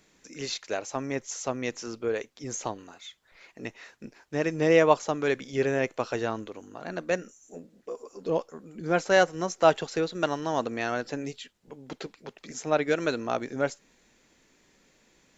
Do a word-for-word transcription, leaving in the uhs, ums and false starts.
ilişkiler, samimiyetsiz samimiyetsiz böyle insanlar. Yani nere, nereye baksan böyle bir iğrenerek bakacağın durumlar. Yani ben o- üniversite hayatını nasıl daha çok seviyorsun ben anlamadım yani. Hani sen hiç bu tip, bu tip insanları görmedin mi abi? Üniversite